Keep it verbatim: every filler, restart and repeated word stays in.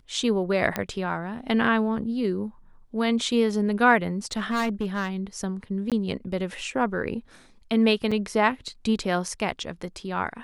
She will wear her tiara, and I want you, when she is in the gardens, to hide behind some convenient bit of shrubbery and make an exact detail sketch of the tiara.